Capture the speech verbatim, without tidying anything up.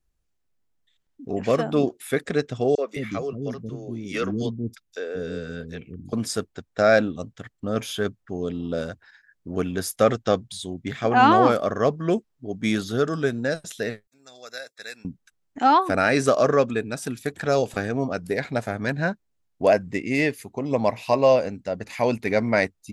ف وبرضه فكرة هو بيحاول بيحاول برضه برضه يربط يربط الكونسبت بتاع الانتربرنورشيب وال والستارت ابس، وبيحاول ان هو اه يقرب له وبيظهره للناس لان هو ده ترند. اه فانا عايز اقرب للناس الفكرة وافهمهم قد ايه احنا فاهمينها، وقد ايه في كل مرحلة انت بتحاول تجمع